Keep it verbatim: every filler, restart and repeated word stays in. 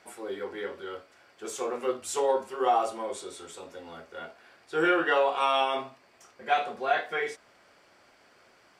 Hopefully you'll be able to just sort of absorb through osmosis or something like that. So here we go. Um, I got the black face.